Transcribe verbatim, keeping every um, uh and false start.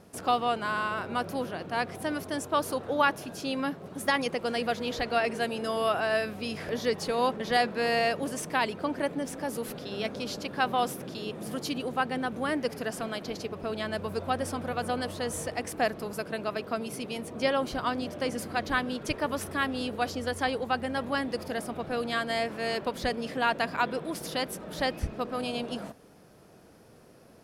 na maturze, tak? Chcemy w ten sposób ułatwić im zdanie tego najważniejszego egzaminu w ich życiu, żeby uzyskali konkretne wskazówki, jakieś ciekawostki, zwrócili uwagę na błędy, które są najczęściej popełniane, bo wykłady są prowadzone przez ekspertów z Okręgowej Komisji, więc dzielą się oni tutaj ze słuchaczami ciekawostkami, właśnie zwracają uwagę na błędy, które są popełniane w poprzednich latach, aby ustrzec przed popełnieniem ich